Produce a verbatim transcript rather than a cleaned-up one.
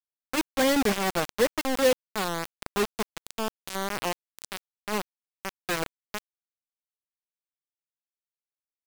We plan to have a ripping good time. We can see more